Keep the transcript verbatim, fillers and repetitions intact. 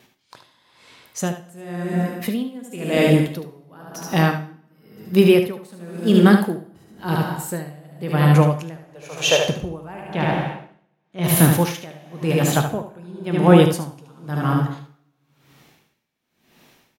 Så att för Indiens del är jag djupt oroad. Vi vet ju också nu innan Coop att det var en rad länder som försökte påverka F N-forskare och deras rapport. Och Indien var ju ett sånt land där man